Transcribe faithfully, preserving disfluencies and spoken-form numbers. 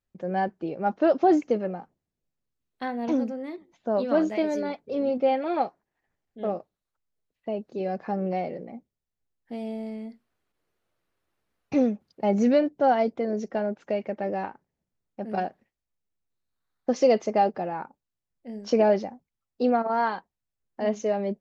だなっていう、まあ、ポ、ポジティブな、あ、なるほどね。そう、ポジティブな意味での、そう、最近は考えるね。へえ。自分と相手の時間の使い方が、やっぱ、うん、年が違うから、違うじゃん。うん、今は、私はめっ